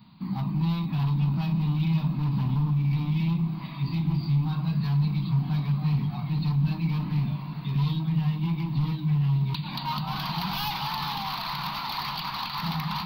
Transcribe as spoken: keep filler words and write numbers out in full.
अपने कार्यकर्ता के लिए, अपने सहयोगी के लिए किसी भी सीमा तक जाने की चिंता करते हैं, अपनी चिंता नहीं करते कि रेल में जाएंगे कि जेल में जाएंगे।